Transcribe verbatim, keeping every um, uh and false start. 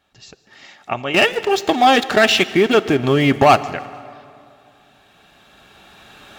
А Майамі просто мають краще кидати, ну і Батлер.